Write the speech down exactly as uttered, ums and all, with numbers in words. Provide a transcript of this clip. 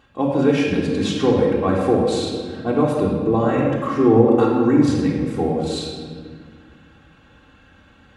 Opposition is destroyed by force, and often blind, cruel, unreasoning force.